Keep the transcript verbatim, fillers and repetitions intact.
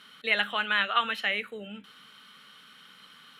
เรียนละครมาก็เอามาใช้คุ้ม